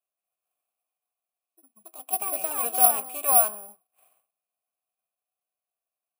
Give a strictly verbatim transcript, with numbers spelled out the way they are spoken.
교정이 필요한